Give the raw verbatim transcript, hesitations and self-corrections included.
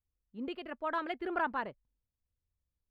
Indicator போடாமலே திரும்புறான் பாரு.